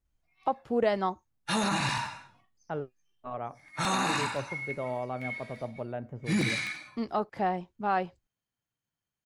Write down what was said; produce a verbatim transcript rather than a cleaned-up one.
Oppure no. Allora, ti dico subito la mia patata bollente subito. Mm, ok, vai.